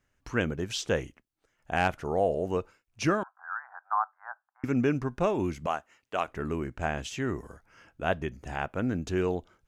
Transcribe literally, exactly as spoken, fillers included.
primitive state. After all, the germ theory had not yet even been proposed by Doctor Louis Pasteur. That didn't happen until